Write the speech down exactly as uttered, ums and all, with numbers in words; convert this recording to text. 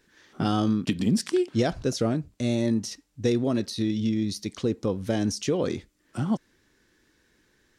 Um, Gudinski? Yeah, that's right. And they wanted to use the clip of Vance Joy. Oh.